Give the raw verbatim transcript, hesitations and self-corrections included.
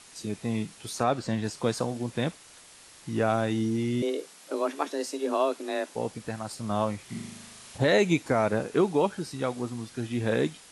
Sim, tenho, tu sabe, assim, a gente já se conhece há algum tempo. E aí... Eu gosto bastante assim, de rock, né? Pop internacional, enfim. Reggae, cara, eu gosto assim, de algumas músicas de reggae.